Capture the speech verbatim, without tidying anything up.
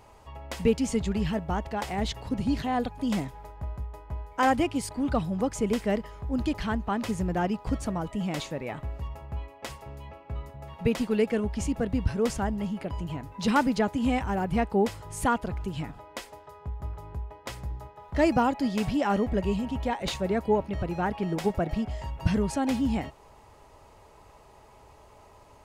बेटी से जुड़ी हर बात का ऐश खुद ही ख्याल रखती हैं। आराध्या के स्कूल का होमवर्क से लेकर उनके खान पान की जिम्मेदारी खुद संभालती हैं ऐश्वर्या। बेटी को लेकर वो किसी पर भी भरोसा नहीं करती हैं। जहां भी जाती हैं आराध्या को साथ रखती हैं। कई बार तो ये भी आरोप लगे हैं कि क्या ऐश्वर्या को अपने परिवार के लोगों पर भी भरोसा नहीं है।